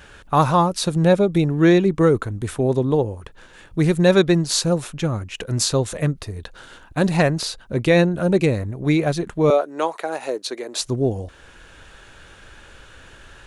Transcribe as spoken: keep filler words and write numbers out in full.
Our hearts have never been really broken before the Lord. We have never been self-judged and self-emptied, and hence, again and again, we as it were knock our heads against the wall.